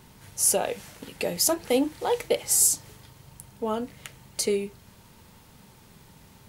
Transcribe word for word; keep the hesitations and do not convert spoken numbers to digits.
So you go something like this. One, two,